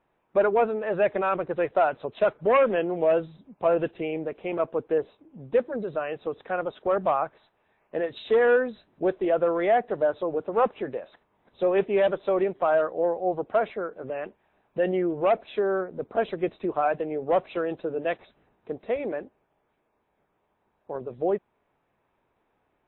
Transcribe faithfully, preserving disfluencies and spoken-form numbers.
but it wasn't as economic as I thought. So Chuck Borman was part of the team that came up with this different design. So it's kind of a square box, and it shares with the other reactor vessel with the rupture disk. So if you have a sodium fire or overpressure event, then you rupture, the pressure gets too high, then you rupture into the next containment or the void